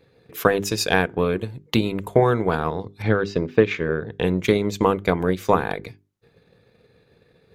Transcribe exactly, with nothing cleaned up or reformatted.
Francis Atwood, Dean Cornwell, Harrison Fisher, and James Montgomery Flagg.